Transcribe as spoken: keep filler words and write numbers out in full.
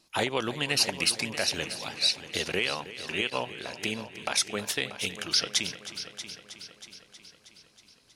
Hay volúmenes en distintas lenguas: hebreo, griego, latín, vascuence e incluso chino.